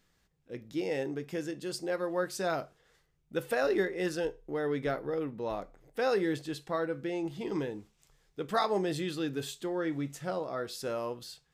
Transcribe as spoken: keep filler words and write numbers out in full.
again because it just never works out. The failure isn't where we got roadblocked. Failure is just part of being human. The problem is usually the story we tell ourselves